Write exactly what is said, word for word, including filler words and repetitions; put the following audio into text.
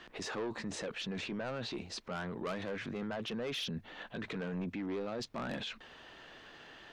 His whole conception of humanity sprang right out of the imagination, and can only be realized by it.